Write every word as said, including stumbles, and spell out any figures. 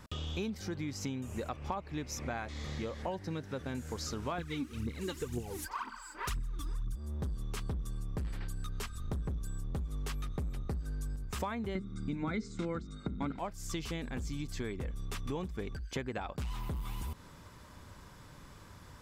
Introducing the Apocalypse Bat, your ultimate weapon for surviving in the end of the world. Find it in my stores on ArtStation and C G Trader. Don't wait, check it out.